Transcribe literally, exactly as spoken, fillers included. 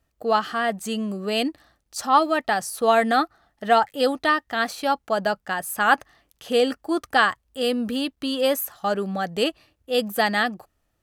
Quah जिङ when छवटा स्वर्ण र एउटा काँस्य पदकका साथ खेलकुदका एमभिपिएसहरूमध्ये एकजना